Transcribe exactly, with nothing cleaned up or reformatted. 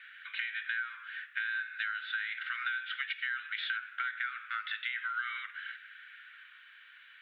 located now, and there's a, from that switchgear, it'll be sent back out onto Diva Road.